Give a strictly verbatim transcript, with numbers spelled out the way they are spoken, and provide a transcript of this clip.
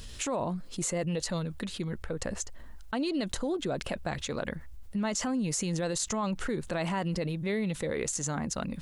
"Draw," he said in a tone of good-humoured protest. "I needn't have told you I'd kept back your letter, and my telling you seems rather strong proof that I hadn't any very nefarious designs on you."